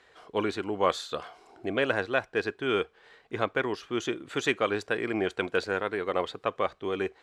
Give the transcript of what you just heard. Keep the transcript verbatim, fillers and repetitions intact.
olisi luvassa, niin meillähän se lähtee se työ ihan perusfysikaalisista ilmiöistä, mitä siellä radiokanavassa tapahtuu. Eli